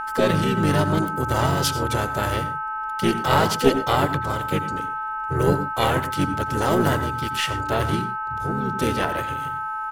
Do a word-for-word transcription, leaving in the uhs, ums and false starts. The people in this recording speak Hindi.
कर ही मेरा मन उदास हो जाता है कि आज के आर्ट मार्केट में लोग आर्ट की बदलाव लाने की क्षमता ही भूलते जा रहे हैं।